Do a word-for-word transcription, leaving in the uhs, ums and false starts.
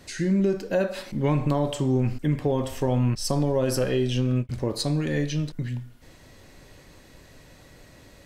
Streamlit app. We want now to import from Summarizer agent, import summary agent. We